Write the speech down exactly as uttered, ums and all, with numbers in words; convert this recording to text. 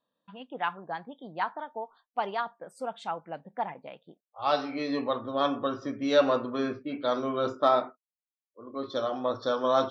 है कि राहुल गांधी की यात्रा को पर्याप्त सुरक्षा उपलब्ध कराई जाएगी। आज की जो वर्तमान परिस्थिति है मध्य प्रदेश की कानून व्यवस्था उनको चरमरा